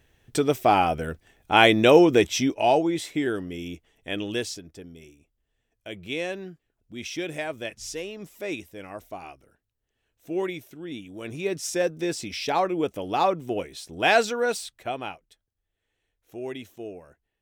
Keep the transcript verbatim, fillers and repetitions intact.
to the Father, I know that you always hear me and listen to me. Again, we should have that same faith in our Father. forty-three, when he had said this, he shouted with a loud voice, Lazarus, come out. forty-four,